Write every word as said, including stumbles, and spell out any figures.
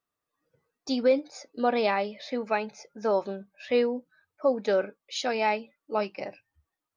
Duwynt, moreau, rhywfaint, ddwfn, rhyw, powdwr, sioeau, Loegr.